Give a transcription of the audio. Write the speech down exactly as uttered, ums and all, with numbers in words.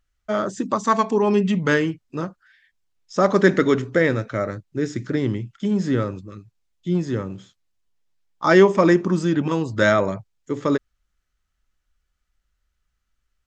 ah, se passava por homem de bem, né? Sabe quanto ele pegou de pena, cara, nesse crime? Quinze anos, mano. Quinze anos. Aí eu falei pros irmãos dela, eu falei,